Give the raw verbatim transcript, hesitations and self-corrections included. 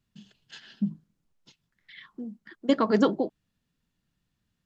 Biết có cái dụng cụ